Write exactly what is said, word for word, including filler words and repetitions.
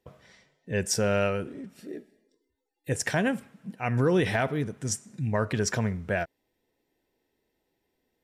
It's uh, it's kind of, I'm really happy that this market is coming back.